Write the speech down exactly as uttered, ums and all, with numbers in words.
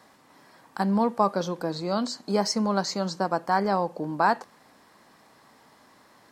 En molt poques ocasions hi ha simulacions de batalla o combat.